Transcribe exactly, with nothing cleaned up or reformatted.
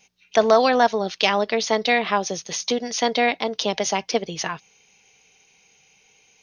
The lower level of Gallagher Center houses the Student Center and Campus Activities Office.